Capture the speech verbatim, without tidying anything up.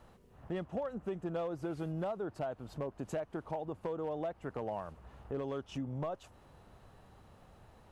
The important thing to know is there's another type of smoke detector called a photoelectric alarm. It alerts you much